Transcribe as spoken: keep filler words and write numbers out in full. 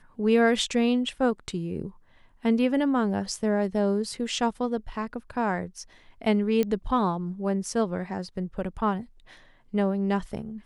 We are a strange folk to you, and even among us there are those who shuffle the pack of cards and read the palm when silver has been put upon it, knowing nothing